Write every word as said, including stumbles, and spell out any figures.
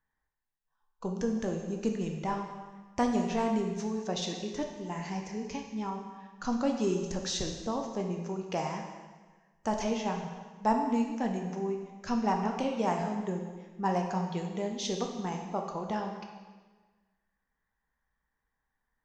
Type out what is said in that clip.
Cũng tương tự như kinh nghiệm đau, ta nhận ra niềm vui và sự yêu thích là hai thứ khác nhau, không có gì thực sự tốt về niềm vui cả. Ta thấy rằng bám luyến vào niềm vui không làm nó kéo dài hơn được, mà lại còn dẫn đến sự bất mãn và khổ đau.